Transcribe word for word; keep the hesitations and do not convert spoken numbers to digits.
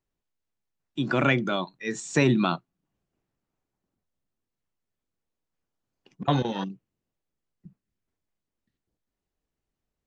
Incorrecto, es Selma. Vamos.